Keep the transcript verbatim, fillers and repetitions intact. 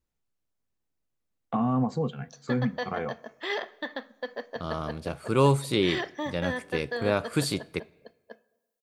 ああ、まあそうじゃない。そういうふうに捉えよああ、じゃあ不老不死じゃなくて、これは不死って